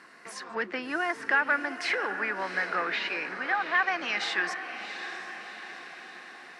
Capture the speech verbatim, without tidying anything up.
With the U S government, too, we will negotiate. We don't have any issues.